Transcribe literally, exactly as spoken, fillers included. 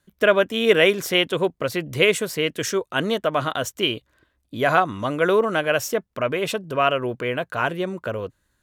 नेत्रवतीरैल्सेतुः प्रसिद्धेषु सेतुषु अन्यतमः अस्ति यः मङ्गळूरुनगरस्य प्रवेशद्वाररूपेण कार्यं करोति